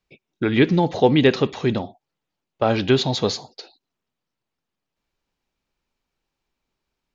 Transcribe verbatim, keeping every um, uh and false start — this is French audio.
Le lieutenant promit d'être prudent. Page deux cent soixante.